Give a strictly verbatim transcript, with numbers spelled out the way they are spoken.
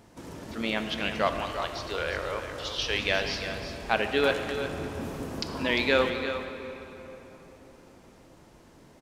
For me, I'm just going to drop one like steel arrow just to show you guys how to do it. And there you go.